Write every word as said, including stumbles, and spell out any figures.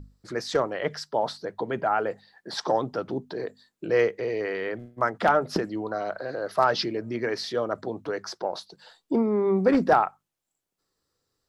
riflessione ex post e come tale sconta tutte le eh, mancanze di una eh, facile digressione appunto ex post. In verità